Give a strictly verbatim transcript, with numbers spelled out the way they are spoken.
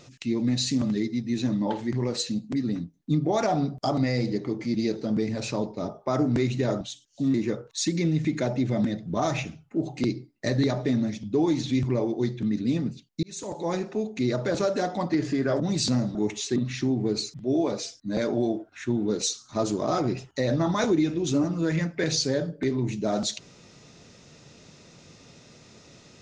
que eu mencionei de dezenove vírgula cinco milímetros. Embora a, a média, que eu queria também ressaltar, para o mês de agosto seja significativamente baixa, porque é de apenas dois vírgula oito milímetros, isso ocorre porque, apesar de acontecer há alguns anos sem chuvas boas, né, ou chuvas razoáveis, é, na maioria dos anos a gente percebe pelos dados que